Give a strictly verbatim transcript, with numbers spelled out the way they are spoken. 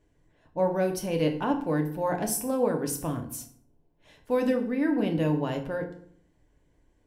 or rotate it upward for a slower response. For the rear window wiper,